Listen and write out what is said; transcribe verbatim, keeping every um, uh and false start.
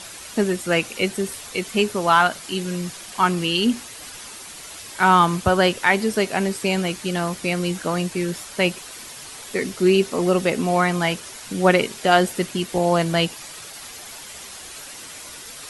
because it's like it's just it takes a lot even on me. Um, but like I just like understand like you know families going through like their grief a little bit more and like what it does to people and like